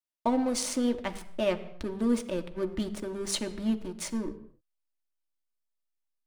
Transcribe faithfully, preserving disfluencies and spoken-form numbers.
almost seemed as if to lose it would be to lose her beauty too.